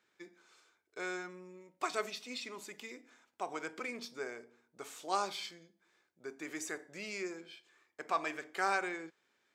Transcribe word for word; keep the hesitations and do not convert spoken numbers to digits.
Um, pá, já viste isto e não sei o quê. Pá, bué da prints da, da Flash, da T V sete Dias, é pá, meio da cara.